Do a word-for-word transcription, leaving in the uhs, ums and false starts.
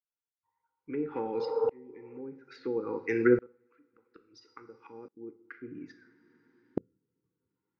Mayhaws grow in moist soil in river and creek bottoms under hardwood trees.